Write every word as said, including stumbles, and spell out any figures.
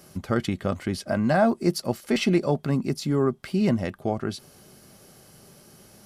thirty countries, and now it's officially opening its European headquarters